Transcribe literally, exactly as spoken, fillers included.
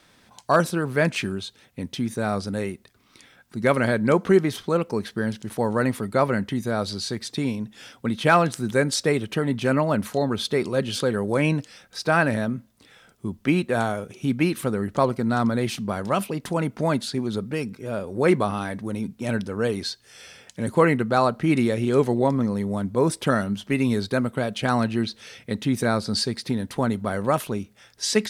Arthur Ventures in two thousand eight. The governor had no previous political experience before running for governor in two thousand sixteen when he challenged the then state attorney general and former state legislator Wayne Steinheim, who beat uh, he beat for the Republican nomination by roughly twenty points. He was a big uh, way behind when he entered the race. And according to Ballotpedia, he overwhelmingly won both terms, beating his Democrat challengers in two thousand sixteen and twenty by roughly sixty